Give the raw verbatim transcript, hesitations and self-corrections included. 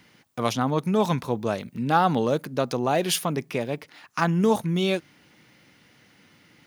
Er was namelijk nog een probleem, namelijk dat de leiders van de kerk aan nog meer